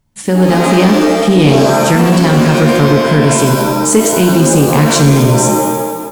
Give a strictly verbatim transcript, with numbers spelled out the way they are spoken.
Philadelphia, P A, Germantown cover photo courtesy, six A B C Action News.